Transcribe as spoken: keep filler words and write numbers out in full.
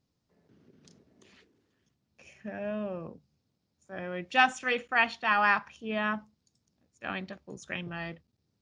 Cool. So we just refreshed our app here. Let's go into full screen mode.